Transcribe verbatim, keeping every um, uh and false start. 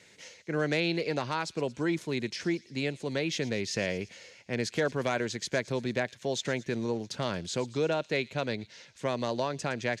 Going to remain in the hospital briefly to treat the inflammation, they say, and his care providers expect he'll be back to full strength in a little time. So good update coming from a longtime Jackson